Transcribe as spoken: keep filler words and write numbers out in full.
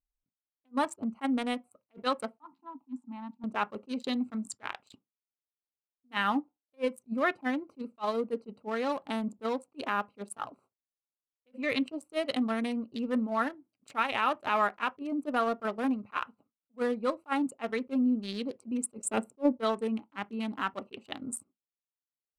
In less than ten minutes, I built a functional case management application from scratch. Now, it's your turn to follow the tutorial and build the app yourself. If you're interested in learning even more, try out our Appian Developer Learning Path, where you'll find everything you need to be successful building Appian applications.